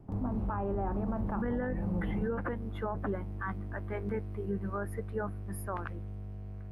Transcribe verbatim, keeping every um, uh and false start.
มันไปแล้วเนี่ยมันกลับ Miller grew up in Joplin and attended the University of Missouri.